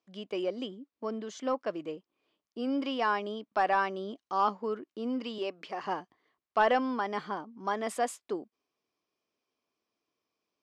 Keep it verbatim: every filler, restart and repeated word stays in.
ಭಗವದ್ಗೀತೆಯಲ್ಲಿ ಒಂದು ಶ್ಲೋಕವಿದೆ. ಇಂದ್ರಿಯಾಣಿ ಪರಾಣಿ ಆಹುರ್ ಇಂದ್ರಿಯೇಭ್ಯಃ ಪರಂ ಮನಃ ಮನಸಸ್ತು